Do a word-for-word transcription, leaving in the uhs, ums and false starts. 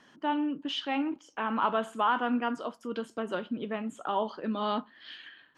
dann beschränkt. Ähm, aber es war dann ganz oft so, dass bei solchen Events auch immer